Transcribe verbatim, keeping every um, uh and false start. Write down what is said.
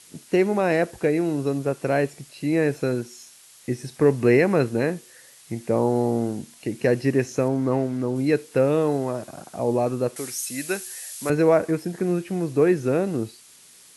teve uma época aí, uns anos atrás, que tinha essas, esses problemas, né? Então, que, que a direção não, não ia tão a- ao lado da torcida. Mas eu, a- eu sinto que nos últimos dois anos